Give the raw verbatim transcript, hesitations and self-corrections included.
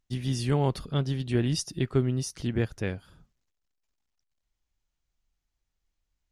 Division entre individualistes et communistes libertaires.